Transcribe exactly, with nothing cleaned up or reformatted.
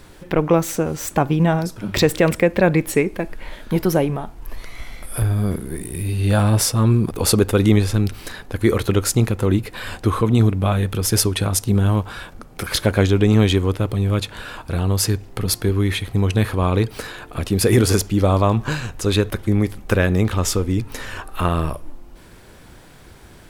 Proglas staví na křesťanské tradici, tak mě to zajímá. Já sám o sobě tvrdím, že jsem takový ortodoxní katolík. Duchovní hudba je prostě součástí mého takřka každodenního života, poněvadž ráno si prospěvuji všechny možné chvály a tím se i rozespívávám, což je takový můj trénink hlasový. A